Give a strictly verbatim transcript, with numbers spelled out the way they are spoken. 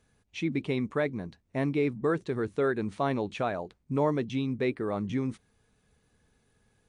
She became pregnant and gave birth to her third and final child, Norma Jean Baker, on June